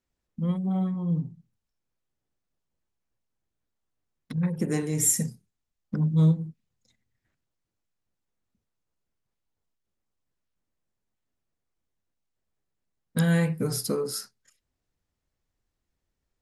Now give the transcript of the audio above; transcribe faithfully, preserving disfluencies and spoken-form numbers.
Hum, ai, que delícia. Uhum. Ai, que gostoso.